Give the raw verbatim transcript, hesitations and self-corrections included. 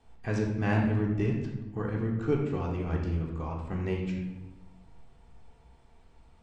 as if man ever did or ever could draw the idea of God from nature.